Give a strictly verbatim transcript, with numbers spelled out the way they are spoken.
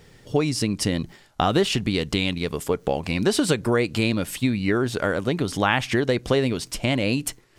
Hoisington. Uh, this should be a dandy of a football game. This was a great game a few years, or I think it was last year. They played, I think it was ten eight.